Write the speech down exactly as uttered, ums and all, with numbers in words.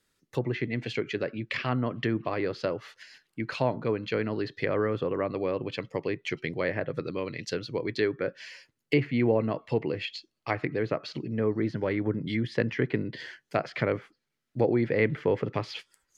publishing infrastructure that you cannot do by yourself. You can't go and join all these P R Os all around the world, which I'm probably jumping way ahead of at the moment in terms of what we do. But if you are not published, I think there is absolutely no reason why you wouldn't use Centric. And that's kind of what we've aimed for for the past